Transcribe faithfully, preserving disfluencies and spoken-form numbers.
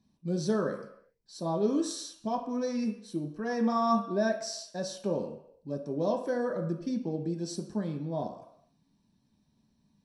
Missouri. Salus populi suprema lex esto. Let the welfare of the people be the supreme law.